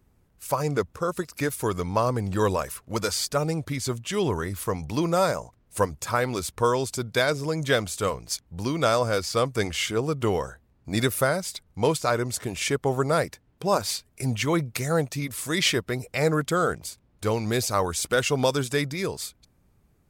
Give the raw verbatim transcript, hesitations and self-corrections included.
Find the perfect gift for the mom in your life with a stunning piece of jewelry from Blue Nile. From timeless pearls to dazzling gemstones, Blue Nile has something she'll adore. Need it fast? Most items can ship overnight. Plus, enjoy guaranteed free shipping and returns. Don't miss our special Mother's Day deals.